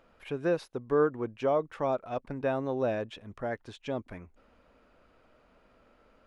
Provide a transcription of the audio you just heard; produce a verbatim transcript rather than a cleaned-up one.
After this, the bird would jog-trot up and down the ledge and practice jumping.